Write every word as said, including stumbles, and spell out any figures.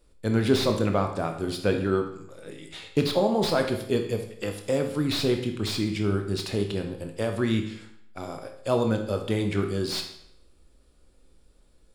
And there's just something about that. There's that you're, it's almost like if, if, if every safety procedure is taken and every uh, element of danger is